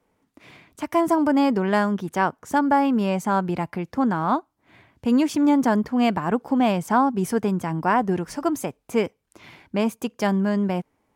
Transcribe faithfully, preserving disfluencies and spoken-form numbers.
착한 성분의 놀라운 기적 썬바이미에서 미라클 토너, 백육십 년 전통의 마루코메에서 미소된장과 누룩소금 세트, 메스틱 전문 메